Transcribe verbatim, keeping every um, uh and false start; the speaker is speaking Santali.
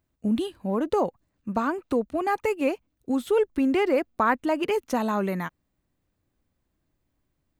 ᱩᱱᱤ ᱦᱚᱲ ᱫᱚ ᱵᱟᱝ ᱛᱚᱯᱚᱱ ᱟᱛᱮᱜᱮ ᱩᱥᱩᱞ ᱯᱤᱸᱰᱟᱹ ᱨᱮ ᱯᱟᱴᱷ ᱞᱟᱹᱜᱤᱫ ᱮ ᱪᱟᱞᱟᱣ ᱞᱮᱱᱟ ᱾